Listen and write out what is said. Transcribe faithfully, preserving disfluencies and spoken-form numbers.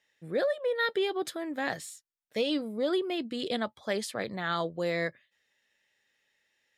really may not be able to invest. They really may be in a place right now where